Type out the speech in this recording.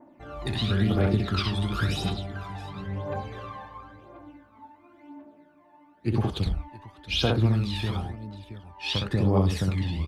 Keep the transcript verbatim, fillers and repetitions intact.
et qui va lui donner quelque chose de précis. Et pourtant, chaque zone est différente, chaque terroir est singulier.